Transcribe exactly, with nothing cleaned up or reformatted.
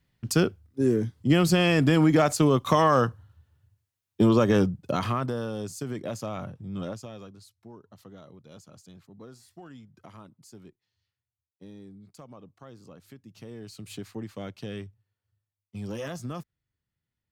tip. Yeah. You know what I'm saying? Then we got to a car. It was like a, a Honda Civic S I. You know, S I is like the sport. I forgot what the S I stands for, but it's a sporty a Honda Civic. And talking about the price is like fifty K or some shit, forty-five K. And he was like, yeah, that's nothing.